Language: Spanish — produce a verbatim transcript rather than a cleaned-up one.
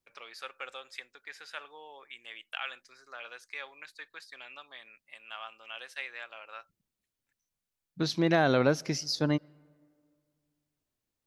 retrovisor, perdón, siento que eso es algo inevitable, entonces la verdad es que aún no estoy cuestionándome en, en abandonar esa idea, la verdad. Pues mira, la verdad es que sí suena